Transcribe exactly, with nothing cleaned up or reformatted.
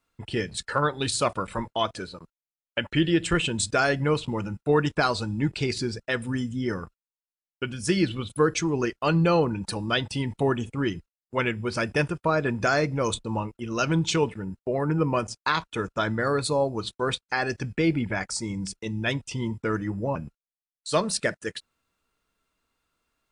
kids currently suffer from autism, and pediatricians diagnose more than forty thousand new cases every year. The disease was virtually unknown until nineteen forty-three, when it was identified and diagnosed among eleven children born in the months after thimerosal was first added to baby vaccines in nineteen thirty-one. Some skeptics